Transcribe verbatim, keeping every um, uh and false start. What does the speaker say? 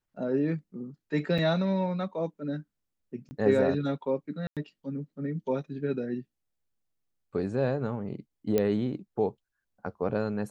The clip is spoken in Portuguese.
Aí tem que ganhar no, na Copa, né? Tem que pegar Exato. ele na Copa e ganhar, que quando, quando importa de verdade. Pois é, não. E, e aí, pô, agora nessa